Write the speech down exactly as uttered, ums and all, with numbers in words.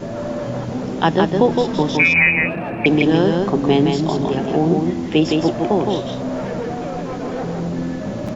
Other folks also share similar comments on their own Facebook posts.